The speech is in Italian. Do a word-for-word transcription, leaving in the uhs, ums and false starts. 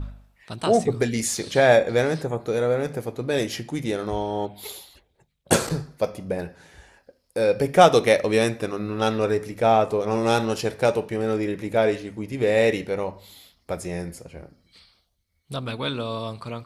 Comunque Fantastico. bellissimo, cioè veramente fatto, era veramente fatto bene, i circuiti erano fatti bene. Eh, peccato che ovviamente non, non hanno replicato, non hanno cercato più o meno di replicare i circuiti veri, però pazienza, cioè. Vabbè, quello ancora